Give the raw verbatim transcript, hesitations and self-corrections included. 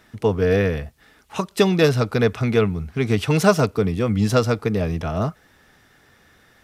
법에 확정된 사건의 판결문, 그렇게 형사사건이죠. 민사사건이 아니라